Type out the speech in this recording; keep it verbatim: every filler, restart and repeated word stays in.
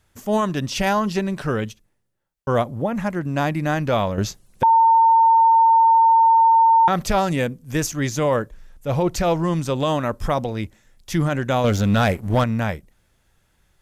informed and challenged and encouraged for one hundred ninety-nine dollars. I'm telling you, this resort, the hotel rooms alone are probably two hundred dollars a night, one night.